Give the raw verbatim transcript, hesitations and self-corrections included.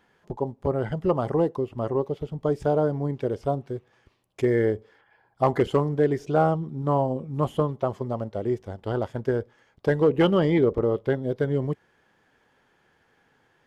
Como por ejemplo Marruecos. Marruecos es un país árabe muy interesante que, aunque son del Islam, no, no son tan fundamentalistas. Entonces la gente, tengo, yo no he ido, pero ten- he tenido mucho